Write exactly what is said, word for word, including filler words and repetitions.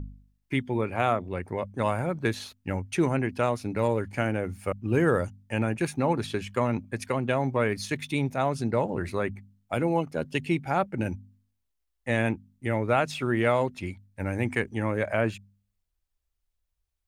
people that have like, well, you know, I have this, you know, two hundred thousand dollar kind of uh, lira, and I just noticed it's gone, it's gone down by sixteen thousand dollars. Like, I don't want that to keep happening. And, you know, that's the reality. And I think, it, you know, as